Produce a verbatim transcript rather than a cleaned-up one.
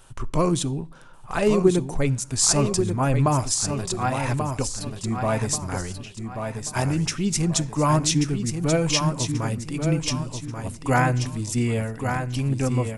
Proposal, I will acquaint the Sultan my master that I have adopted you by this marriage, and entreat him to grant you the reversion of my dignity of Grand Vizier in the Kingdom of